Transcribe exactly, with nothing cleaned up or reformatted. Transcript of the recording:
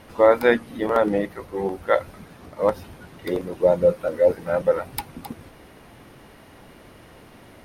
Gitwaza yagiye muri Amerika kuruhuka, abasigaye mu Rwanda batangaza intambara.